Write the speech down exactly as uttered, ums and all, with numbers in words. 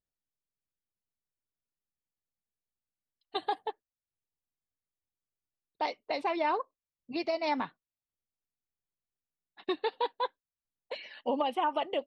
tại tại sao giấu? Ghi tên em à? Ủa mà sao vẫn được